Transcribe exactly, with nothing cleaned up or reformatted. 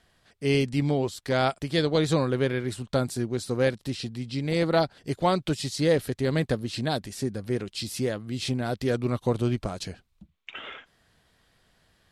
e di Mosca. Ti chiedo quali sono le vere risultanze di questo vertice di Ginevra e quanto ci si è effettivamente avvicinati, se davvero ci si è avvicinati ad un accordo di pace.